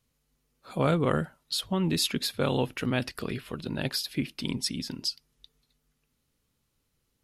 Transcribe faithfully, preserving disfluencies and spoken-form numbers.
However, Swan Districts fell off dramatically for the next fifteen seasons.